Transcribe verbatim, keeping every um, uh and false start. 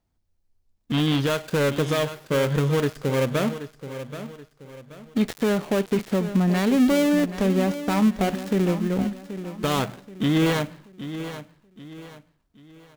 І, як казав Григорій Сковорода, якщо я хочу, щоб мене любили, то я сам перший люблю. Так, і...